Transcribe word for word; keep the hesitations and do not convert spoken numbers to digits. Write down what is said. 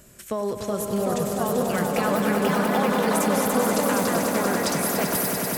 Full plus more to follow our Gallagher Gallagher to sport after quarter to six.